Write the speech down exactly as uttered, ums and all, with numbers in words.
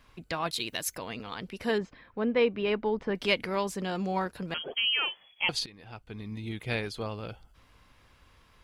dodgy that's going on, because wouldn't they be able to get girls in a more conventional... I've seen it happen in the U K as well, though.